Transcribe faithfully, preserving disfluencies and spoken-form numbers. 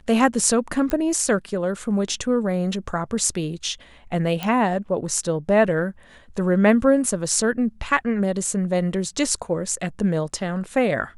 They had the soap company's circular from which to arrange a proper speech, and they had, what was still better, the remembrance of a certain patent medicine vendor's discourse at the Milltown Fair.